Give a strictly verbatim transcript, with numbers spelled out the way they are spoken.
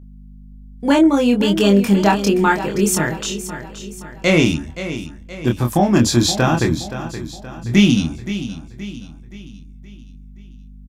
When will you begin conducting market research? A. The performance has started. B.